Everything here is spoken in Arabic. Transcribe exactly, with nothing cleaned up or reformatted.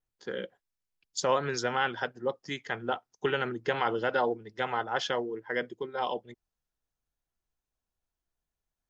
سواء من زمان لحد دلوقتي كان لا كلنا بنتجمع الغداء او بنتجمع العشاء والحاجات دي كلها او